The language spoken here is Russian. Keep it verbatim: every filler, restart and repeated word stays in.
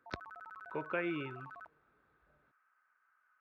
кокаин